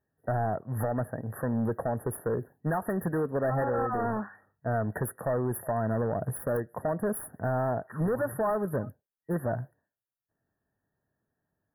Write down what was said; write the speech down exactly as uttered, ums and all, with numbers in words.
uh, vomiting from the Qantas food. Nothing to do with what I had oh. already, because um, Chloe was fine otherwise. So Qantas, uh, never fly with them, ever.